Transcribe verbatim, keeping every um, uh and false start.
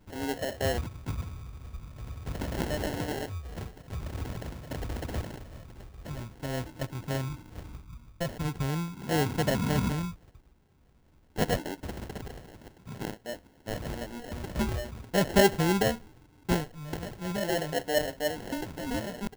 That's so cool.